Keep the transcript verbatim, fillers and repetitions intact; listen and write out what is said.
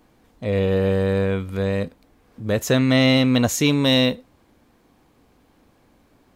ובעצם מנסים